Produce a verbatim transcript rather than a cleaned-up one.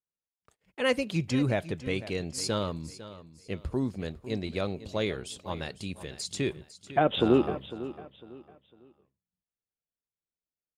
And I think you do have to bake in some improvement in the young players on that defense, too. Absolutely. Um, Absolutely. Absolutely.